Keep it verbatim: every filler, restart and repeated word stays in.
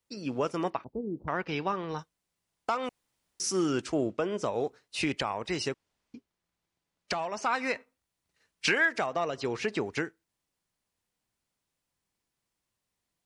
咦，我怎么把这一块给忘了？当四处奔走去找这些，找了仨月，只找到了九十九只。